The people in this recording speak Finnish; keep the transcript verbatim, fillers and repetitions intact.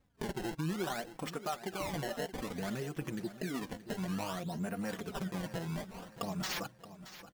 Millä, koska tää koko homma on absurdia, ne ei jotenkin niinku kuulu tämän maailman, meidän merkityksen homman kanssa.